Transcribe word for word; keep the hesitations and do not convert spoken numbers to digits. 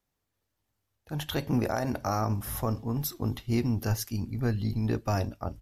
Dann strecken wir einen Arm von uns und heben das gegenüberliegende Bein an.